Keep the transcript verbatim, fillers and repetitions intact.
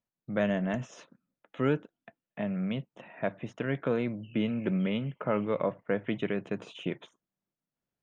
Bananas, fruit, and meat have historically been the main cargo of refrigerated ships.